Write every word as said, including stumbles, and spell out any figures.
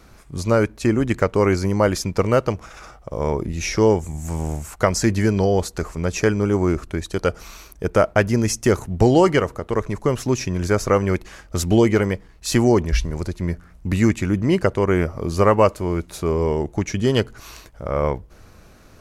знают те люди, которые занимались интернетом еще в, в конце девяностых, в начале нулевых. То есть это, это один из тех блогеров, которых ни в коем случае нельзя сравнивать с блогерами сегодняшними, вот этими бьюти-людьми, которые зарабатывают кучу денег